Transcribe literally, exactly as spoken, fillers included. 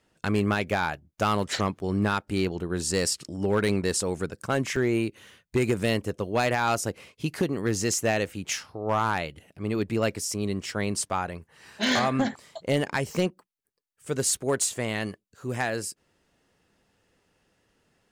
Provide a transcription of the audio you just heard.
I mean, my God, Donald Trump will not be able to resist lording this over the country. Big event at the White House. Like, he couldn't resist that if he tried. I mean, it would be like a scene in Trainspotting. Um, and I think for the sports fan who has